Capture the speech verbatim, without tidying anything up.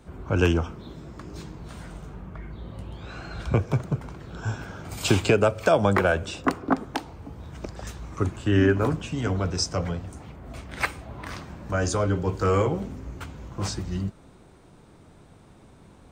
Olha aí, ó. Tive que adaptar uma grade, porque não tinha uma desse tamanho. Mas olha o botão, consegui.